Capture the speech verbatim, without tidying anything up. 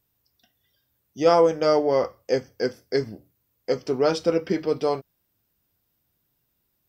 Yeah, we know uh, if if if if the rest of the people don't